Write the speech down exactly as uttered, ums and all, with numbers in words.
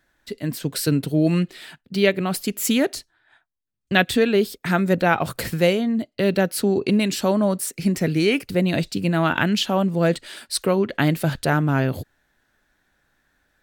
Entzugssyndrom diagnostiziert. Natürlich haben wir da auch Quellen äh, dazu in den Shownotes hinterlegt. Wenn ihr euch die genauer anschauen wollt, scrollt einfach da mal